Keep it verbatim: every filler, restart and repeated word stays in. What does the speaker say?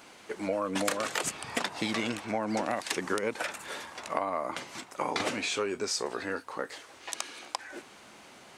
Get more and more heating, more and more off the grid. Uh, oh, let me show you this over here quick.